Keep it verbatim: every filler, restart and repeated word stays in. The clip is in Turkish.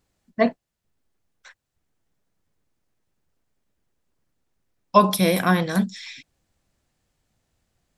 Pek- Okey, aynen.